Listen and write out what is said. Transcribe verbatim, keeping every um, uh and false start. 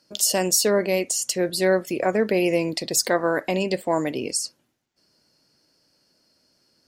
send surrogates to observe the other bathing to discover any deformities.